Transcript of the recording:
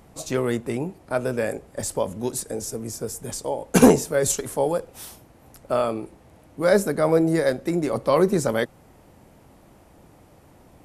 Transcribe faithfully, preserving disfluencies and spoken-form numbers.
Generating other than export of goods and services. That's all. It's very straightforward. Um, whereas the government here, I think the authorities are very